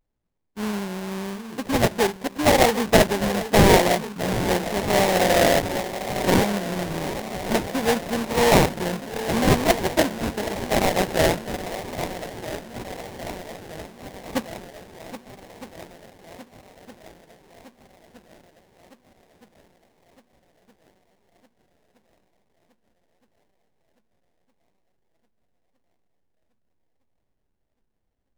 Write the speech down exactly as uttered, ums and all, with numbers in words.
Mhmm, dipende da tutti i risultati mentale, nel senso che non motivo incontrollato. Non ho mai più sentito questa cosa.